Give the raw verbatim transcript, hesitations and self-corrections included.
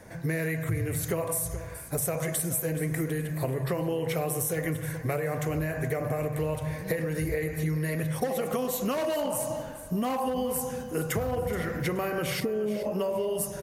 Mary, Queen of Scots. Her subjects since then have included Oliver Cromwell, Charles the Second, Marie Antoinette, the Gunpowder Plot, Henry the Eighth, you name it. Also, of course, novels! Novels, the twelve Jemima Shaw novels.